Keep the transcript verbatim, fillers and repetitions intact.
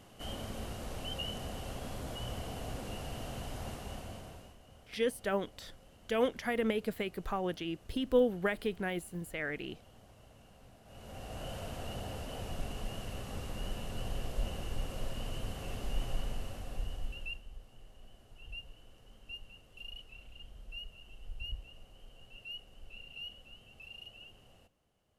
Just don't. Don't try to make a fake apology. People recognize sincerity.